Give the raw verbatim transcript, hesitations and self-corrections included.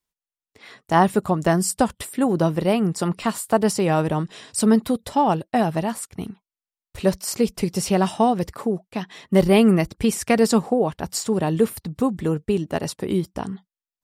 Därför kom det en störtflod av regn som kastade sig över dem som en total överraskning. Plötsligt tycktes hela havet koka när regnet piskade så hårt att stora luftbubblor bildades på ytan.